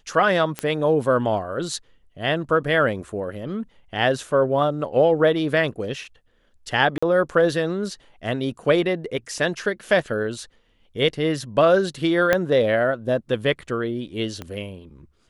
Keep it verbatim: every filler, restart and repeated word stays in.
triumphing over Mars, and preparing for him, as for one already vanquished, tabular prisons and equated eccentric fetters, it is buzzed here and there that the victory is vain.